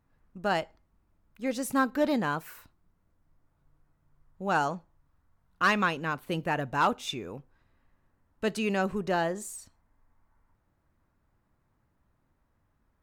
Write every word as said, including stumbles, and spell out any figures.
but you're just not good enough. Well, I might not think that about you, but do you know who does?